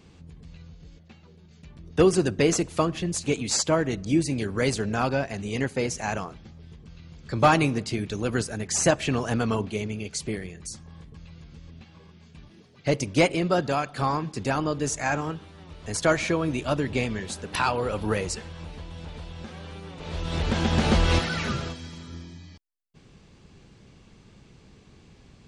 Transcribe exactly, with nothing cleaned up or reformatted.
Those are the basic functions to get you started using your Razer Naga and the interface add-on. Combining the two delivers an exceptional M M O gaming experience. Head to get imba dot com to download this add-on and start showing the other gamers the power of Razer.